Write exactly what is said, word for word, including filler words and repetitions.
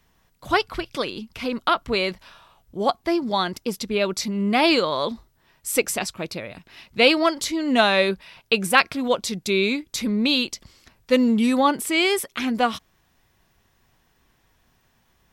quite quickly came up with what they want is to be able to nail success criteria. They want to know exactly what to do to meet the nuances and the